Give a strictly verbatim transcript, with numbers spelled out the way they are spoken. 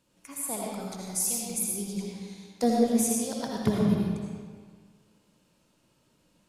Casa de la Contratación de Sevilla, donde residió habitualmente.